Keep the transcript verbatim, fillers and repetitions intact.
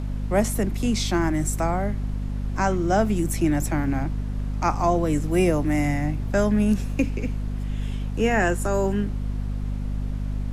Rest in peace, shining star. I love you, Tina Turner. I always will, man. Feel me? Yeah, so